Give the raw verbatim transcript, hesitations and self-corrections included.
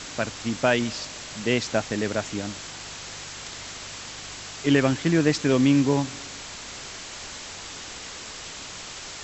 participáis de esta celebración. El Evangelio de este domingo